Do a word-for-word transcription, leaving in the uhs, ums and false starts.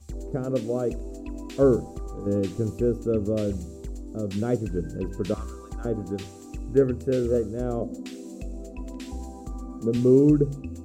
kind of like Earth. It consists of uh, of nitrogen. It's predominantly nitrogen. The difference is right now, the mood